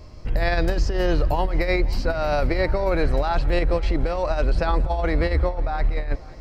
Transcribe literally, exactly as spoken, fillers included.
And this is Alma Gates' uh, vehicle. It is the last vehicle she built as a sound quality vehicle back in